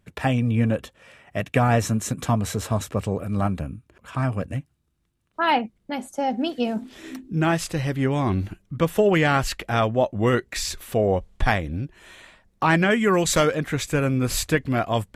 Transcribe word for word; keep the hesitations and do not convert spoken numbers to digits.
pain unit at Guy's and St Thomas's Hospital in London. Hi, Whitney. Hi, nice to meet you. Nice to have you on. Before we ask uh, what works for pain, I know you're also interested in the stigma of